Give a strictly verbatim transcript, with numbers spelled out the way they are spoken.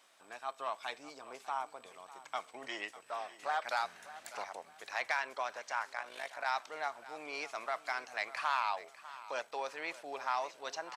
นะครับสำหรับใครที่ยังไม่ทราบก็เดี๋ยวรอติดตามพรุ่งนี้ถูกต้องครับครับครับผมปิดท้ายการก่อนจะจากกันนะครับเรื่องราวของพรุ่งนี้สำหรับการแถลงข่าวเปิดตัวซีรีส์ Full House เวอร์ชัน